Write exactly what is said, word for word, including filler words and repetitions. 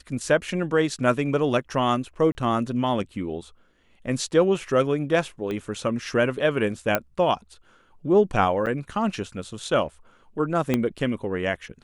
conception embraced nothing but electrons, protons, and molecules, and still was struggling desperately for some shred of evidence that thoughts, willpower, and consciousness of self were nothing but chemical reactions.